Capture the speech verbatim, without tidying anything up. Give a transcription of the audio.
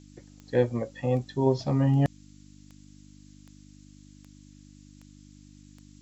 Do I have my paint tool somewhere here?